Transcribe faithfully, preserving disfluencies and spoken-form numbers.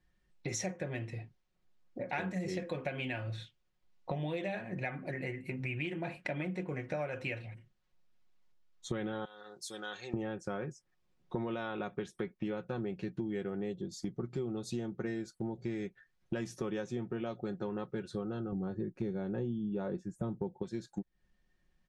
Exactamente. Antes de ser Ok. contaminados. ¿Cómo era la- el, el- el vivir mágicamente conectado a la tierra? Suena, suena genial, ¿sabes? Como la, la perspectiva también que tuvieron ellos, ¿sí? Porque uno siempre es como que la historia siempre la cuenta una persona, nomás el que gana y a veces tampoco se escucha.